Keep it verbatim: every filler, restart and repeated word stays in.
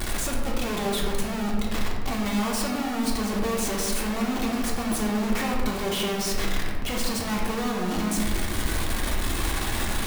Some potatoes with meat, and may also be used as a basis for many inexpensive and attractive dishes, just as macaroni and